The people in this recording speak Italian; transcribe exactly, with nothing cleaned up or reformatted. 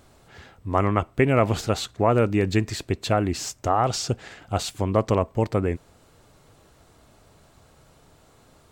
Ma non appena la vostra squadra di agenti speciali STARS ha sfondato la porta dei